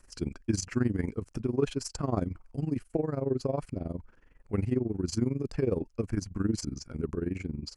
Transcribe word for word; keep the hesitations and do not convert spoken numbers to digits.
is dreaming of the delicious time, only four hours off now, when he will resume the tale of his bruises and abrasions.